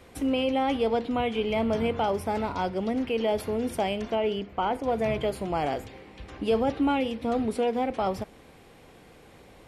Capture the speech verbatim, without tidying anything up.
मेला यवतमाळ जिल्ह्यामध्ये पावसानं आगमन केलं असून सायंकाळी पाच वाजण्याच्या सुमारास यवतमाळ इथं मुसळधार पावसा